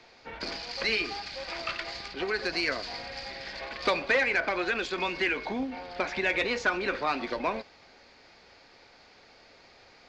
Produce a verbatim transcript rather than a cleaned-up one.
Dis, je voulais te dire, ton père, il n'a pas besoin de se monter le cou parce qu'il a gagné cent mille francs, tu comprends?